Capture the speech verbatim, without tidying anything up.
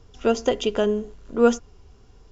roasted chicken roast